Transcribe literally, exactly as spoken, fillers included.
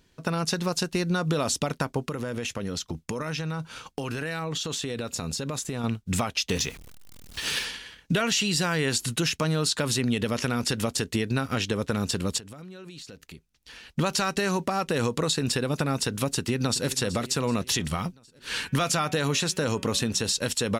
devatenáct dvacet jedna byla Sparta poprvé ve Španělsku poražena od Real Sociedad San Sebastián dva čtyři. Další zájezd do Španělska v zimě devatenáct dvacet jedna až devatenáct dvacet dva měl výsledky. dvacátého pátého prosince devatenáct dvacet jedna s F C Barcelona tři dva, dvacátého šestého prosince s F C Barcelona